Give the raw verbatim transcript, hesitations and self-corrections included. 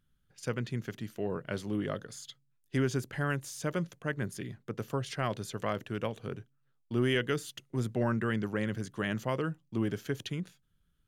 seventeen fifty-four, as Louis Auguste. He was his parents' seventh pregnancy, but the first child to survive to adulthood. Louis Auguste was born during the reign of his grandfather, Louis the fifteenth.